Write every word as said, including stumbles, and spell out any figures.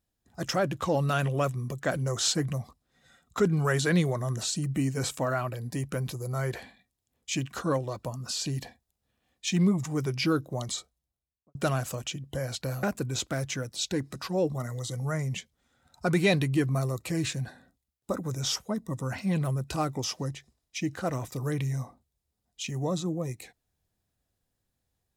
I tried to call nine eleven but got no signal. Couldn't raise anyone on the C B this far out and deep into the night. She'd curled up on the seat. She moved with a jerk once, but then I thought she'd passed out. I got the dispatcher at the State Patrol when I was in range. I began to give my location, but with a swipe of her hand on the toggle switch, she cut off the radio. She was awake.